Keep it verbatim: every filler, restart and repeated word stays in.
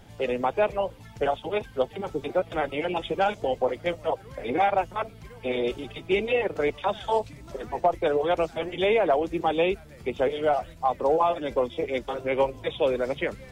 en el materno, pero a su vez los temas que se tratan a nivel nacional, como por ejemplo el Garrahan, eh, y que tiene rechazo eh, por parte del gobierno de Milei a la última ley que se había aprobado en el, Conce- en el Congreso de la Nación.